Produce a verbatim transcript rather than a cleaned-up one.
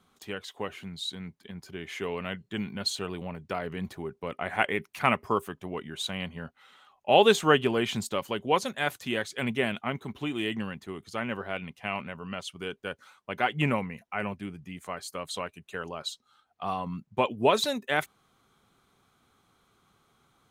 T X questions in in today's show, and I didn't necessarily want to dive into it, but I ha- it kind of perfect to what you're saying here. All this regulation stuff, like, wasn't F T X, and again, I'm completely ignorant to it because I never had an account, never messed with it. That, like, I, you know me, I don't do the DeFi stuff, so I could care less. Um, but wasn't F